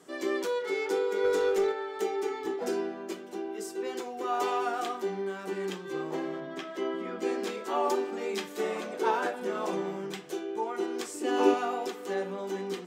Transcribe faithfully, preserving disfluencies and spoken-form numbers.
It's been a while and I've been alone. You've been the only thing I've known. Born in the South, at home in